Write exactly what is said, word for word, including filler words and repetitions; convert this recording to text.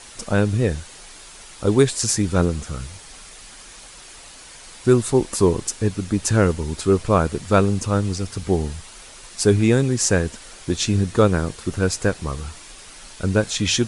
I am here. I wish to see Valentine. Villefort thought it would be terrible to reply that Valentine was at a ball, so he only said that she had gone out with her stepmother, and that she should